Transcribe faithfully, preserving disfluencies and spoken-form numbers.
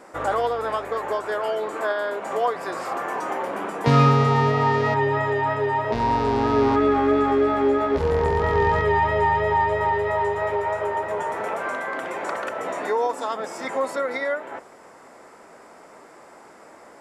And all of them have got, got their own uh, voices. You also have a sequencer here.